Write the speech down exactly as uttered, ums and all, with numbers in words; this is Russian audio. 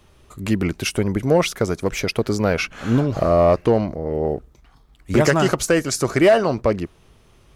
к гибели ты что-нибудь можешь сказать? Вообще, что ты знаешь ну, о том, при каких знаю... обстоятельствах реально он погиб?